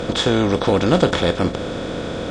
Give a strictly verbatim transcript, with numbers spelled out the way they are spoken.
to record another clip and